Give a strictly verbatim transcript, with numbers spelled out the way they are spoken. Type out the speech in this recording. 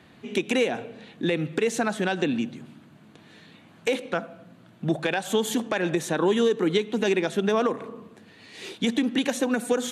que crea la Empresa Nacional del Litio. Esta buscará socios para el desarrollo de proyectos de agregación de valor. Y esto implica hacer un esfuerzo